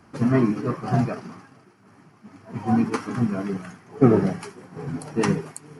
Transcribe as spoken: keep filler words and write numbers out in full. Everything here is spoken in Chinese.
前面有一个合成表嘛，就是那个合成表里面。对对对。对。